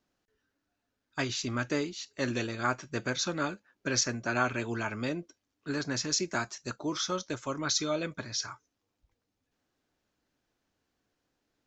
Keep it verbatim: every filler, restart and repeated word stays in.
Així mateix, el delegat de personal presentarà regularment les necessitats de cursos de formació a l'empresa.